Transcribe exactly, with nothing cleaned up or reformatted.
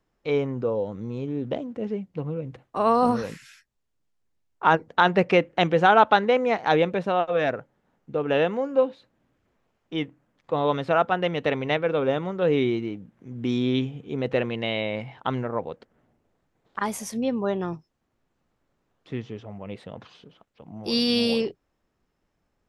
En dos mil veinte, sí, dos mil veinte. Oh, dos mil veinte. An- antes que empezara la pandemia, había empezado a ver W Mundos y cuando comenzó la pandemia terminé de ver W Mundos y, y vi y me terminé Amno Robot. ah, esos son bien buenos. Sí, sí, son buenísimos. Pf, Son, son muy, muy. ¿Y